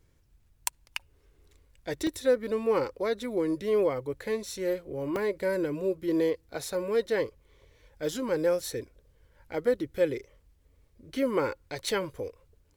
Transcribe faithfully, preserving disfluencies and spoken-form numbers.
Atitire binom a wɔagye wɔn din wɔ agokansie wɔ ɔman Ghana mu bi ne Asamoah Gyan, Azumah Nelson, Abedi Pele, Gima Acheampong,